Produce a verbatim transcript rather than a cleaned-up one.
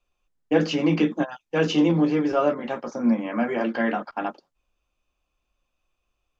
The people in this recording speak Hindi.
यार चीनी कितना है यार, चीनी मुझे भी ज्यादा मीठा पसंद नहीं है, मैं भी हल्का ही खाना पसंद।